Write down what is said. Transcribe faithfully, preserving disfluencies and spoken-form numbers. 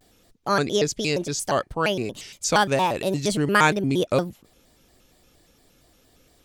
on E S P N to start praying. Saw that and it just reminded me of